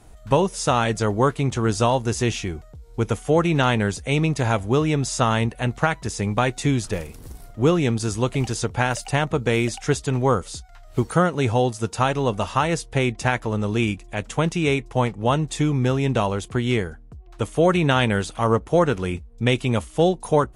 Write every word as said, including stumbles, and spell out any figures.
Both sides are working to resolve this issue, with the forty-niners aiming to have Williams signed and practicing by Tuesday. Williams is looking to surpass Tampa Bay's Tristan Wirfs, who currently holds the title of the highest-paid tackle in the league at twenty-eight point one two million dollars per year. The forty-niners are reportedly making a full-court